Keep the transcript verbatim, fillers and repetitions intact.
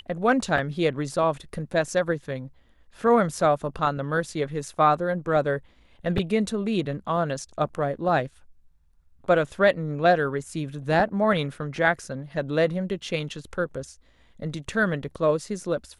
At one time he had resolved to confess everything, throw himself upon the mercy of his father and brother, and begin to lead an honest, upright life. But a threatening letter received that morning from Jackson had led him to change his purpose, and determined to close his lips